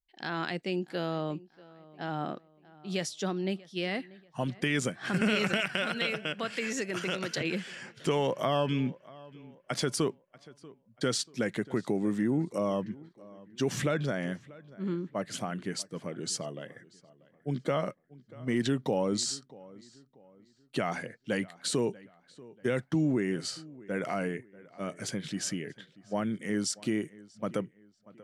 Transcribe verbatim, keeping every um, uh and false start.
I think yes जो हमने किया है, हम तेज हैं हम तेज हैं हमने बहुत तेजी से गंदगी मचाई है. तो अच्छा, so just like a quick overview, जो फ्लड्स आए हैं पाकिस्तान के इस दफा जो इस साल आए हैं, उनका मेजर कॉज क्या है? Like so there are two ways that I essentially see it. One is के मतलब